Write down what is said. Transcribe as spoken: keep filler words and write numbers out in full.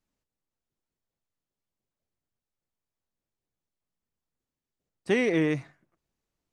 Sí, eh,